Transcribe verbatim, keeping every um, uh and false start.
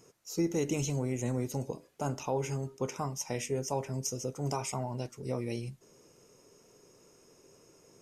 虽被定性为人为纵火，但逃生不畅才是造成此次重大伤亡的主要原因。